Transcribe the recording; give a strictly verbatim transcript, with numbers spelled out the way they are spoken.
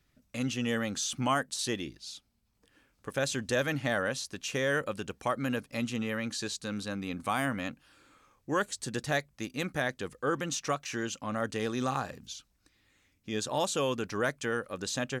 Engineering Smart Cities. Professor Devin Harris, the chair of the Department of Engineering Systems and the Environment, works to detect the impact of urban structures on our daily lives. He is also the director of the Center